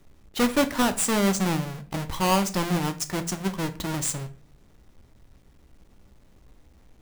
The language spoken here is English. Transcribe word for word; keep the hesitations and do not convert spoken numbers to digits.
Geoffrey caught Sarah's name and paused on the outskirts of the group to listen.